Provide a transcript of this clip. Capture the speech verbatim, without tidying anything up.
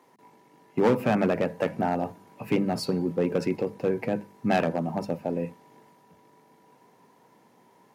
Jól felmelegedtek nála, a finn asszony útba igazította őket, merre van a hazafelé.